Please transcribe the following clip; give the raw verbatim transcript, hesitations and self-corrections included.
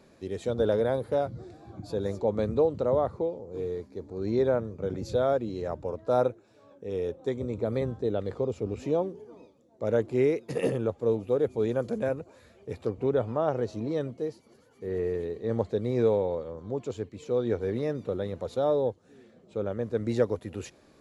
Dirección de la granja se le encomendó un trabajo eh, que pudieran realizar y aportar eh, técnicamente la mejor solución para que los productores pudieran tener estructuras más resilientes. Eh, hemos tenido muchos episodios de viento el año pasado, solamente en Villa Constitución.